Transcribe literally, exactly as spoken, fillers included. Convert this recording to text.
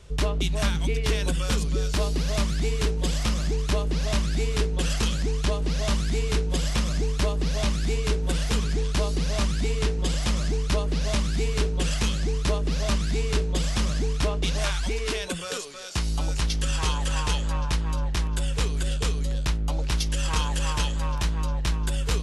Getting high on the cannabis. Puff, puff, yeah, my son. Puff, puff, yeah, my son. Puff, puff, yeah, my son. Puff, puff, yeah, my son. Puff, puff, yeah, my son. Puff, puff, yeah, my son. Puff, puff, yeah, my son. Puff, puff, yeah, my son. I'ma get you high, high, high, high.